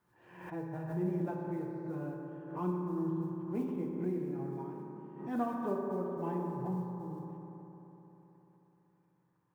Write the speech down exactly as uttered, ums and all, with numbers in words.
has had many illustrious uh, entrepreneurs of great shape really in our lives. And also, of course, my own homeschool